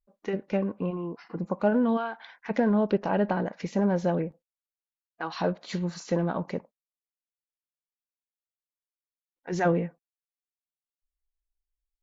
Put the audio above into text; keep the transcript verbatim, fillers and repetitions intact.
كان يعني كنت مفكرة ان هو فاكرة ان هو بيتعرض على في سينما الزاوية، لو حابب تشوفه في السينما او كده. زاوية.